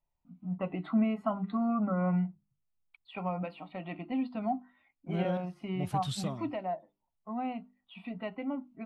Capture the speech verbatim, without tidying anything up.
taper tous mes symptômes euh, sur, euh, bah, sur ChatGPT justement. Et Ouais, ouais. euh, On c'est, fait enfin, tout ça, du coup, hein. t'as la, ouais, tu fais, t'as tellement